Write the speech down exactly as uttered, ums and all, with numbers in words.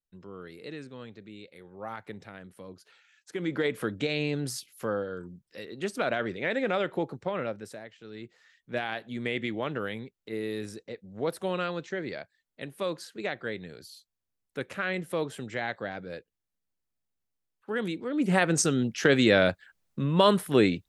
Brewery. It is going to be a rockin' time, folks. It's going to be great for games, for just about everything. I think another cool component of this, actually, that you may be wondering is it, what's going on with trivia. And folks, we got great news. The kind folks from Jackrabbit, we're gonna be we're gonna be having some trivia monthly